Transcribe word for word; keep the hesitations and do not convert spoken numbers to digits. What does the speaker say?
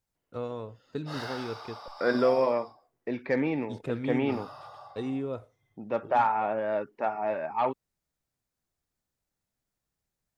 اه، فيلم صغير كده. اللي هو الكامينو الكامينو. الكامينو ايوه. ده بتاع بتاع عودة